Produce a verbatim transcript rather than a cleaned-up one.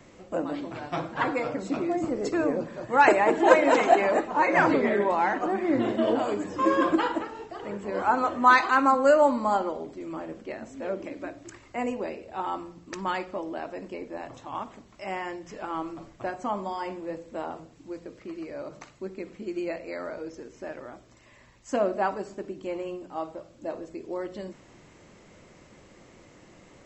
I get confused too. Right, I pointed at you. I know who you are. Oh, things are, I'm, my, I'm a little muddled, you might have guessed. Okay, but anyway, um, Michael Levin gave that talk, and um, that's online with uh, Wikipedia, Wikipedia arrows, et cetera. So that was the beginning of the, that was the origin.